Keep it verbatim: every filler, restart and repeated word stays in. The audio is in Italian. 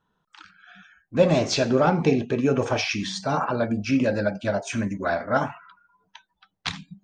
Venezia durante il periodo fascista, alla vigilia della dichiarazione di guerra.